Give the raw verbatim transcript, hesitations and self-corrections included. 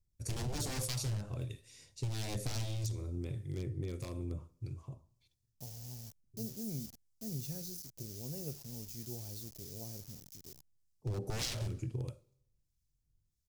可能那时候发现还好一点，现在发音什么的没没没有到那么那么好。哦，那那你那你现在是国内的朋友居多，还是国外的朋友居多？我国外的朋友居多。